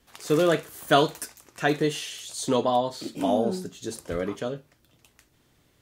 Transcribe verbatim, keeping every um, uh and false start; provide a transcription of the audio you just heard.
So they're like felt type-ish snowballs, balls that you just throw at each other?